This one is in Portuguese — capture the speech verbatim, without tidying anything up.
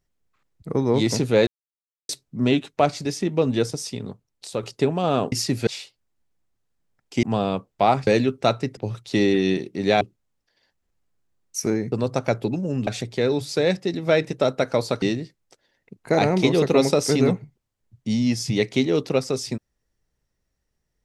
Ô, E louco. esse velho meio que parte desse bando de assassino. Só que tem uma. Esse velho, que uma parte, o velho tá tentando, porque ele acha Sei. tentando atacar todo mundo. Acha que é o certo, ele vai tentar atacar o saco dele. Caramba, o Aquele outro Sakamoto perdeu. assassino. Isso, e aquele outro assassino